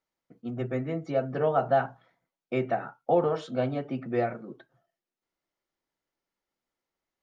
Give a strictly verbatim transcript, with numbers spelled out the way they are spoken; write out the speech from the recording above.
Independentzia droga da, eta oroz gainetik behar dut.